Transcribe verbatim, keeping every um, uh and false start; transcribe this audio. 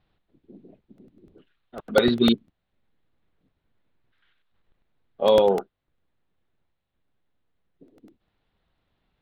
باريس بال اه